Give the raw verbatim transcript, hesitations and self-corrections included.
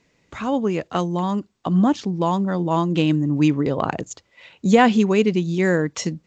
probably a long, a much longer, long game than we realized. Yeah, he waited a year to